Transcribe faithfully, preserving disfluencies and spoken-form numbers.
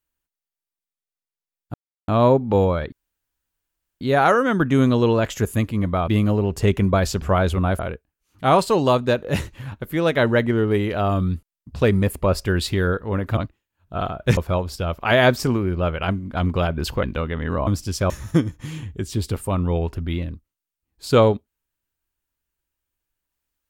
Oh boy. Yeah, I remember doing a little extra thinking about being a little taken by surprise when I found it. I also love that. I feel like I regularly um, play Mythbusters here when it comes uh, to self-help stuff. I absolutely love it. I'm I'm glad this question, don't get me wrong, comes to self. It's just a fun role to be in. So